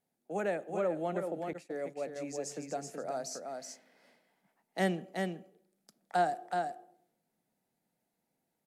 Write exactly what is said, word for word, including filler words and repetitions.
What a, what a wonderful what a picture, picture of what Jesus, of what Jesus has, done, has done for us. And, and uh, uh,